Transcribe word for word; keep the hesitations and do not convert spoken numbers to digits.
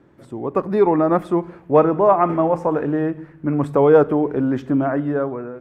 وتقديره لنفسه ورضاه عما وصل إليه من مستوياته الاجتماعية.